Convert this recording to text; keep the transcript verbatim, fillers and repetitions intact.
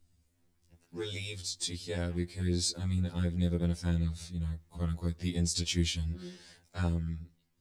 relieved to hear, because I mean I've never been a fan of, you know, quote unquote the institution. Mm-hmm. um,